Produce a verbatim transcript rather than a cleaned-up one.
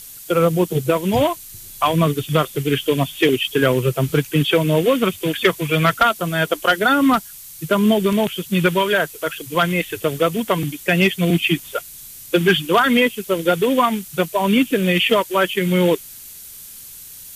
которые работают давно, а у нас государство говорит, что у нас все учителя уже там предпенсионного возраста, у всех уже накатана эта программа, и там много новшеств не добавляется, так что два месяца в году там бесконечно учиться. То бишь два месяца в году вам дополнительно еще оплачиваемый отпуск.